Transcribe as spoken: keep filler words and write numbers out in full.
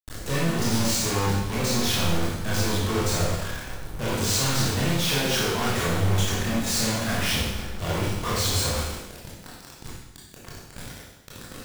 David did not see his child as he was brought up, but the signs of any church or idol must repeat the same action, that is, cross yourself.